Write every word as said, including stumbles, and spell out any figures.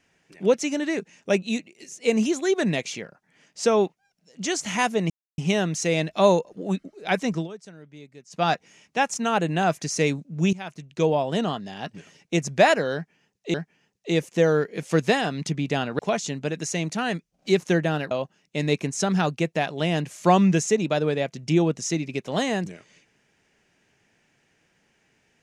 No. What's he going to do? Like you, and he's leaving next year. So just having him saying, "Oh, we, I think Lloyd Center would be a good spot," that's not enough to say we have to go all in on that. Yeah. It's better if they're if for them to be down at question, but at the same time, if they're down at and they can somehow get that land from the city. By the way, they have to deal with the city to get the land. Yeah.